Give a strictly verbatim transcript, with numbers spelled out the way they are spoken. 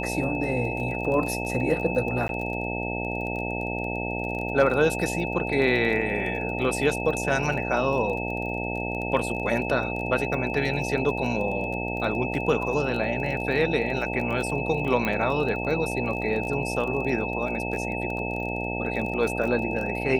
sección de eSports sería espectacular. La verdad es que sí, porque los eSports se han manejado por su cuenta. Básicamente vienen siendo como algún tipo de juego de la N F L, en la que no es un conglomerado de juegos, sino que es de un solo videojuego en específico. Por ejemplo, está la Liga de